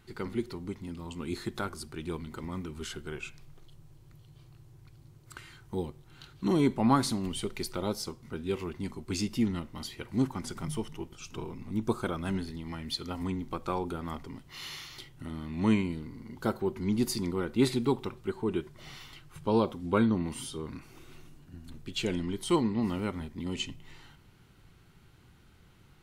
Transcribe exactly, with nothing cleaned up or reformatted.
И конфликтов быть не должно. Их и так за пределами команды выше крыши. Вот. Ну и по максимуму все-таки стараться поддерживать некую позитивную атмосферу. Мы, в конце концов, тут что не похоронами занимаемся, да, мы не патологоанатомы. Мы, как вот в медицине говорят, если доктор приходит в палату к больному с печальным лицом, ну, наверное, это не очень